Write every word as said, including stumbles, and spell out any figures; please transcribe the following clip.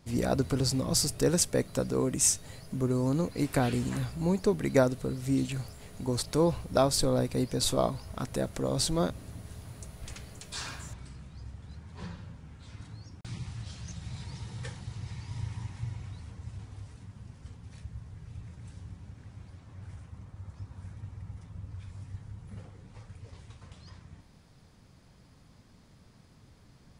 enviado pelos nossos telespectadores Bruno e Karina. Muito obrigado pelo vídeo. Gostou? Dá o seu like aí, pessoal. Até a próxima.